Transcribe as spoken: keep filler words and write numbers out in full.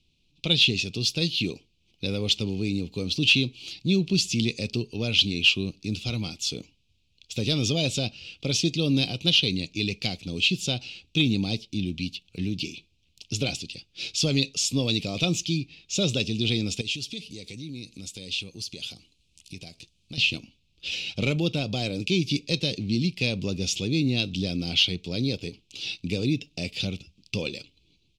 прочесть эту статью, для того, чтобы вы ни в коем случае не упустили эту важнейшую информацию. Статья называется «Просветленное отношение» или «Как научиться принимать и любить людей». Здравствуйте! С вами снова Николай Танский, создатель движения «Настоящий успех» и Академии настоящего успеха. Итак, начнем. Работа Байрон Кейти – это великое благословение для нашей планеты, говорит Экхарт Толле.